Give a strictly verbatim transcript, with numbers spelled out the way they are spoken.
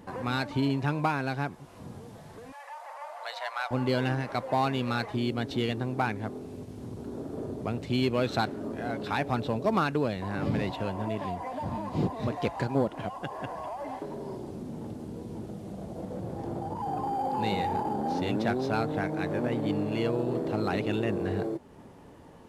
มาทีทั้งบ้านแล้วครับไม่ใช่มาคนเดียวนะฮะกระป๋อนี่มาทีมาเชียร์กันทั้งบ้านครับบางทีบริษัทขายผ่อนส่งก็มาด้วยนะฮะไม่ได้เชิญทั้งนิดนึงมาเก็บกระงวดครับนี่เสียงจากซาวด์แทร็กอาจจะได้ยินเลี้ยวถลายกันเล่นนะฮะ